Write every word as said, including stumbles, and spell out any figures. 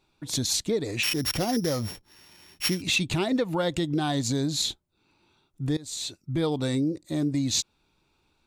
to skittish. It's kind of, she, she kind of recognizes this building and these